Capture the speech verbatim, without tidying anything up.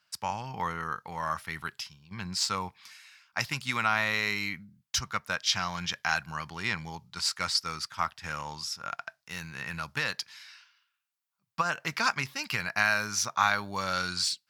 baseball or or our favorite team. And so I think you and I took up that challenge admirably, and we'll discuss those cocktails uh, in in a bit. But it got me thinking as I was